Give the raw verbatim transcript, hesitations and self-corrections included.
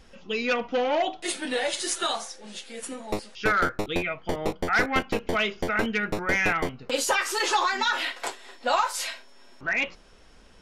Leopold? Ich bin der echte Stas und ich geh jetzt nach Hause. Sir, Leopold, I want to play Thunderground. Ich sag's nicht noch einmal. Los! Let's